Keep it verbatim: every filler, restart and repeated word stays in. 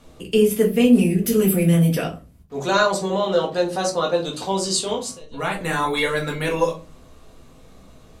is the venue delivery manager. Donc là, en ce moment, on est en pleine phase qu'on appelle de transition. Right now, we are in the middle of